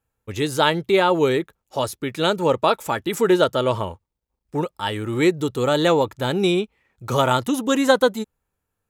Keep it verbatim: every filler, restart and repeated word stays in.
म्हजे जाण्टे आवयक हॉस्पिटलांत व्हरपाक फाटीं फुडें जातालों हांव, पूण आयुर्वेद दोतोराल्या वखदांनी घरांतूच बरी जाता ती.